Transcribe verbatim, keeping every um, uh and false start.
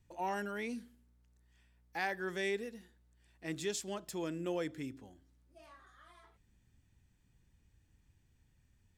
ornery, aggravated, and just want to annoy people.